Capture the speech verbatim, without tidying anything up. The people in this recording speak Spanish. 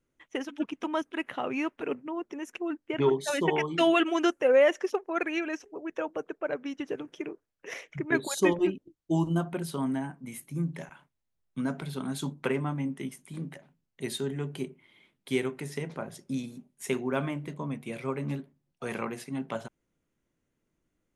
Seas un poquito más precavido, pero no, tienes que voltear Yo porque a veces que soy, todo el mundo te vea, es que eso fue horrible, eso fue muy traumante para mí, yo ya no quiero que me yo acuerde que... soy una persona distinta, una persona supremamente distinta. Eso es lo que quiero que sepas. Y seguramente cometí error en el, errores en el pasado